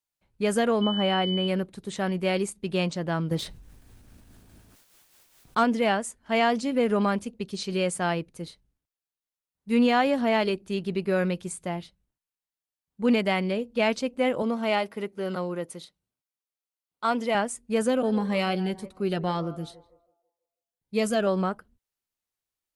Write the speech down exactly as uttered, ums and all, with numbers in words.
Yazar olma hayaline yanıp tutuşan idealist bir genç adamdır. Andreas, hayalci ve romantik bir kişiliğe sahiptir. Dünyayı hayal ettiği gibi görmek ister. Bu nedenle gerçekler onu hayal kırıklığına uğratır. Andreas, yazar olma hayaline tutkuyla bağlıdır. Yazar olmak,